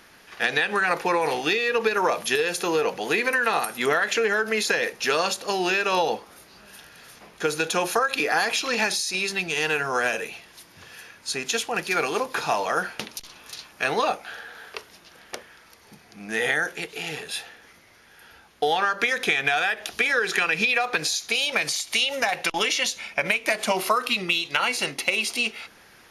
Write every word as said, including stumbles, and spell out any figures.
And then we're going to put on a little bit of rub, just a little. Believe it or not, you actually heard me say it, just a little. Because the Tofurky actually has seasoning in it already. So you just want to give it a little color. And look, there it is. On our beer can. Now that beer is going to heat up and steam and steam that delicious and make that Tofurky meat nice and tasty.